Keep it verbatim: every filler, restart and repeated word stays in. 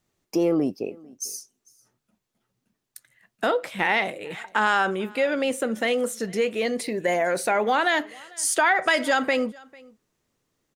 daily cadence. Okay. Um, you've given me some things to dig into there. So I want to start by jumping